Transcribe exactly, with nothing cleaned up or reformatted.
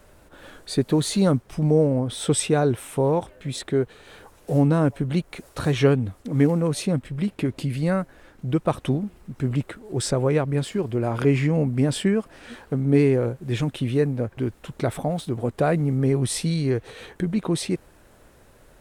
C'est aussi un poumon social fort puisque on a un public très jeune, mais on a aussi un public qui vient de partout, un public au Savoyard bien sûr, de la région bien sûr, mais euh, des gens qui viennent de toute la France, de Bretagne, mais aussi euh, public aussi